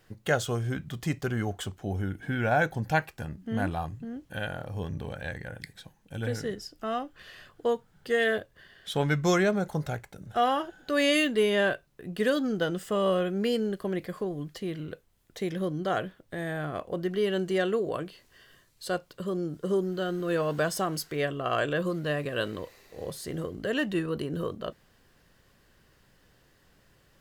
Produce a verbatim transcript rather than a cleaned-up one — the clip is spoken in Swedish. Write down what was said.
Alltså, hur, då tittar du ju också på hur, hur är kontakten mm. mellan mm. Eh, hund och ägare. Liksom. Eller Precis, hur? ja. Och, eh, Så om vi börjar med kontakten. Ja, då är ju det grunden för min kommunikation till, till hundar. Eh, och det blir en dialog. Så att hund, hunden och jag börjar samspela, eller hundägaren och, och sin hund, eller du och din hund.